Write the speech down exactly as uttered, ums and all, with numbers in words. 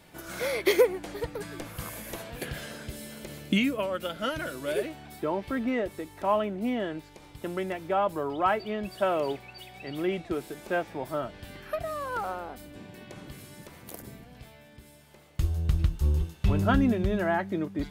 You are the hunter, Ray. Don't forget that calling hens can bring that gobbler right in tow and lead to a successful hunt. When hunting and interacting with these